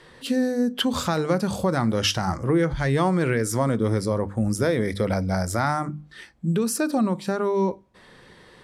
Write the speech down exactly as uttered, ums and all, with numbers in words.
که تو خلوت خودم داشتم روی پیام رضوان دو هزار و پانزده بیت الاعظم دو سه تا نکته رو